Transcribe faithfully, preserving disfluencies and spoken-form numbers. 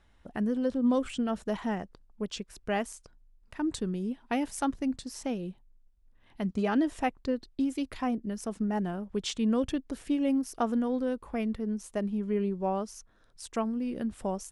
and a little motion of the head, which expressed, "Come to me, I have something to say," and the unaffected, easy kindness of manner which denoted the feelings of an older acquaintance than he really was, strongly enforced